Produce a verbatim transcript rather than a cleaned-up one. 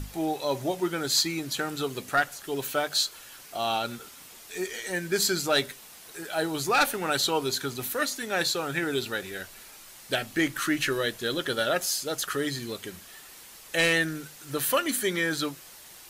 of what we're going to see in terms of the practical effects. Uh, and this is like, I was laughing when I saw this because the first thing I saw, and here it is right here, that big creature right there. Look at that. That's that's crazy looking. And the funny thing is,